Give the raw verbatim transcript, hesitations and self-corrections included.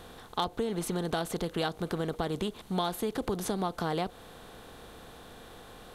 අප්‍රේල් විසි වෙනිදා සිට ක්‍රියාත්මක වන පරිදි මාසයක පොදු සමා කාලයක්